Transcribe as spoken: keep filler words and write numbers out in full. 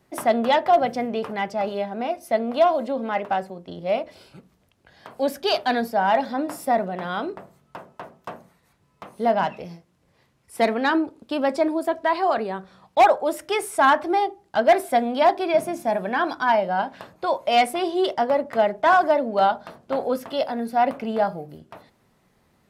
संज्ञा का वचन देखना चाहिए हमें। संज्ञा जो हमारे पास होती है उसके अनुसार हम सर्वनाम लगाते हैं। सर्वनाम की वचन हो सकता है और यहाँ, और उसके साथ में अगर संज्ञा के जैसे सर्वनाम आएगा तो ऐसे ही अगर कर्ता अगर हुआ तो उसके अनुसार क्रिया होगी।